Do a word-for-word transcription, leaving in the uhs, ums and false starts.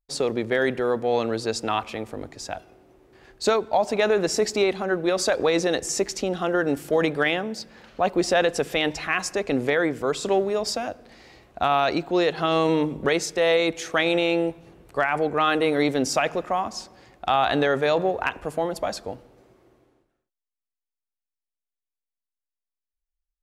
so it'll be very durable and resist notching from a cassette. So altogether, the sixty-eight hundred wheel set weighs in at one thousand six hundred forty grams. Like we said, it's a fantastic and very versatile wheel set. Uh, equally at home, race day, training, gravel grinding, or even cyclocross. Uh, and they're available at Performance Bicycle.